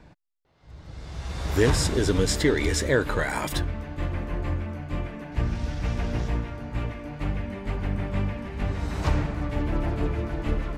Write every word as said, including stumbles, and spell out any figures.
This is a mysterious aircraft.